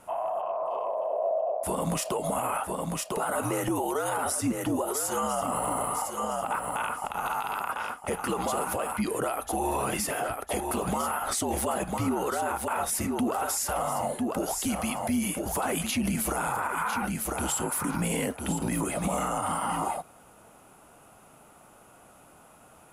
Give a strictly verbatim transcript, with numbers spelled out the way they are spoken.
Vamos tomar, vamos tomar para melhorar a situação. Reclamar vai piorar a coisa. Reclamar só vai piorar a situação. Porque Bibi vai te livrar do sofrimento, meu irmão.